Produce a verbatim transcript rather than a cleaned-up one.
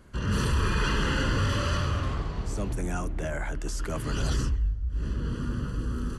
Something out there had discovered us.